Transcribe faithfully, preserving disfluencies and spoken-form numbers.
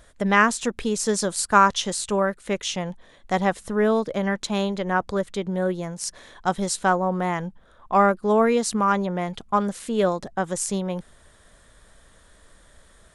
the masterpieces of Scotch historic fiction that have thrilled, entertained, and uplifted millions of his fellow men, are a glorious monument on the field of a seeming